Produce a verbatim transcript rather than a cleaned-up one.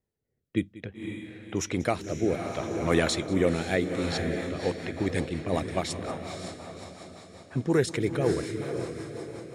Tyttö, tuskin kahta vuotta, nojasi ujona äitiinsä, mutta otti kuitenkin palat vastaan. Hän pureskeli kauemmin.